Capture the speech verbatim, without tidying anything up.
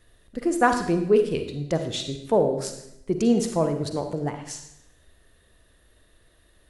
Because that had been wicked and devilishly false, the Dean's folly was not the less.